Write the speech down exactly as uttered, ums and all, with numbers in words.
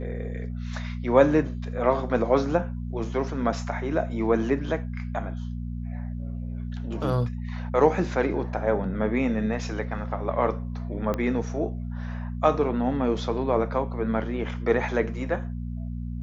يولد رغم العزلة والظروف المستحيلة، يولد لك أمل جديد. اه روح الفريق والتعاون ما بين الناس اللي كانت على الأرض وما بينه فوق، قدروا إن هم يوصلوا له على كوكب المريخ برحلة جديدة